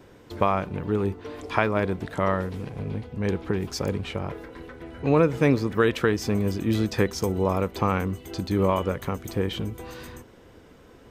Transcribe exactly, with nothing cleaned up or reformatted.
spot, and it really highlighted the car and, and it made a pretty exciting shot. One of the things with ray tracing is it usually takes a lot of time to do all that computation.